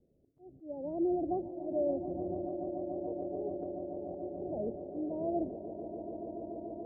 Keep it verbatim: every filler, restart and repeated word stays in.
Ciudadano, ¿verdad? Sobre...